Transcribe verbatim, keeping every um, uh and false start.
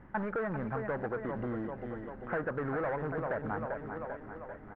อันนี้ก็ยังเห็นทำตัวปกติดีใครจะไปรู้หรอว่าเขาคิดแบบนั้น